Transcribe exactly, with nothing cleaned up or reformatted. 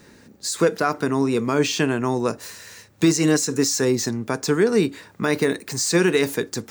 swept up in all the emotion and all the busyness of this season, but to really make a concerted effort to